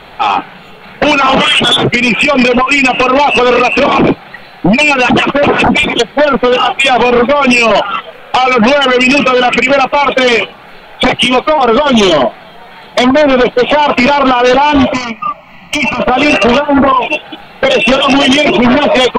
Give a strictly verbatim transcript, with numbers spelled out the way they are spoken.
Una buena definición de Molina por bajo del Razón. Nada que hacer aquí el esfuerzo de Matías Borgoño. A los nueve minutos de la primera parte se equivocó Borgoño. En vez de despejar, tirarla adelante, quiso salir jugando, presionó muy bien Gimnasia.